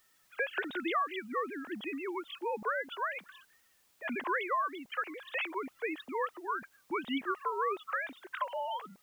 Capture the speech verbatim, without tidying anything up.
Listen to the Army of Northern Virginia with Swell Bragg's ranks. And the great army turning a sanguine face northward was eager for Rosecrans to come on.